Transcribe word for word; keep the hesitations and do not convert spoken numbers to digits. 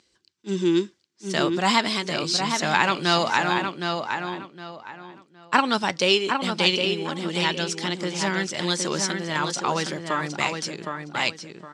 Mm-hmm. So, mm-hmm. but I haven't had that so, issue. But I so I don't know. I don't, I don't know. I don't, I don't know. I don't know. I don't know if I dated, I don't know if dated, dated anyone who would have those kind of concerns unless it was something that I was always referring back to. Like,